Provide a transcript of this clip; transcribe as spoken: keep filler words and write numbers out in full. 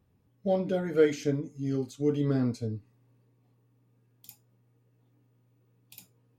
One derivation yields Woody Mountain.